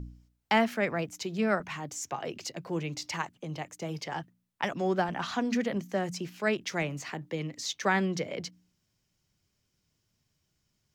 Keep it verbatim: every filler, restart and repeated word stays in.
Air freight rates to Europe had spiked, according to T A C index data, and more than one hundred thirty freight trains had been stranded.